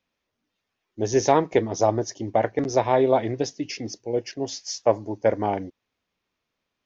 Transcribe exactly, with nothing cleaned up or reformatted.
Mezi zámkem a zámeckým parkem zahájila investiční společnost stavbu termální.